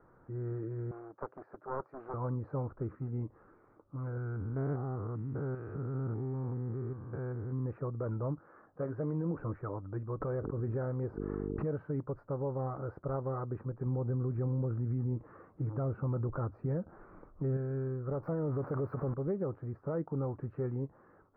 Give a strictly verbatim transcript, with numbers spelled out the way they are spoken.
takiej sytuacji, że oni są w tej chwili się odbędą. Te egzaminy muszą się odbyć, bo to, jak powiedziałem, jest pierwsza i podstawowa sprawa, abyśmy tym młodym ludziom umożliwili ich dalszą edukację. Wracając do tego, co Pan powiedział, czyli strajku nauczycieli,